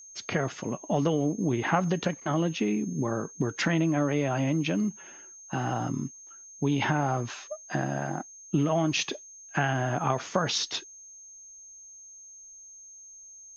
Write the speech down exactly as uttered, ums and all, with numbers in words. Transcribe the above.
careful. Although we have the technology, we're, we're training our A I engine. Um, we have uh, launched uh, our first